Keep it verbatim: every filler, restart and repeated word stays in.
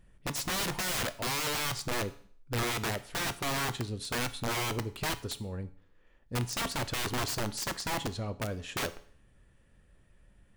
It snowed hard all last night. There were about three or four inches of soft snow over the Cape this morning, and Simpson tells me some six inches out by the ship.